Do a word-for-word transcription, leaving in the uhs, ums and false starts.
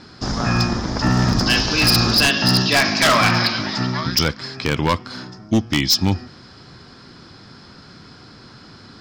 I'm pleased to present Mister Jack Kerouac. Jack Kerouac u pismu